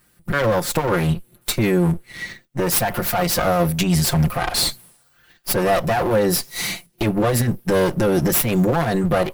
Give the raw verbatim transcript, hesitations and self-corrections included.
parallel story to the sacrifice of Jesus on the cross. So that that was, it wasn't the, the, the same one, but